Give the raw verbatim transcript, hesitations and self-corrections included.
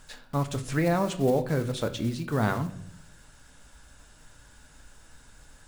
After three hours' walk over such easy ground,